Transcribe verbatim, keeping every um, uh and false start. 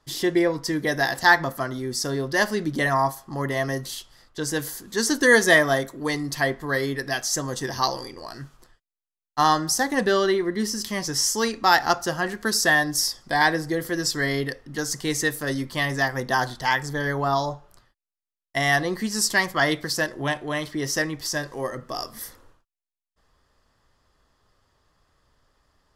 should be able to get that attack buff onto you, so you'll definitely be getting off more damage. Just if just if there is a like wind type raid that's similar to the Halloween one. Um, second ability, reduces chance of sleep by up to one hundred percent. That is good for this raid, just in case if uh, you can't exactly dodge attacks very well. And increases strength by eight percent when, when H P is seventy percent or above.